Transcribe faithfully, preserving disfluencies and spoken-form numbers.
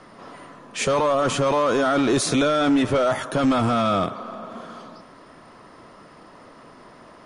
شرع شرائع الإسلام فأحكمها،